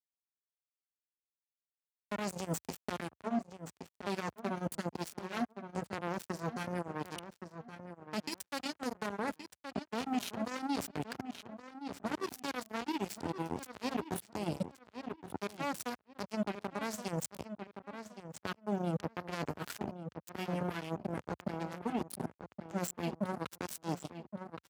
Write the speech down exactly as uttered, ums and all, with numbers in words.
Грузинский второй грузинский приятный национальный назывался задание вроде. Таких старинных домов доме еще было несколько. Многие все развалились или пустые. Остался один только Бороздинский. Так умненько поглядывал, шумненько, крайне маленькими окнами на улицу, на своих новых соседей.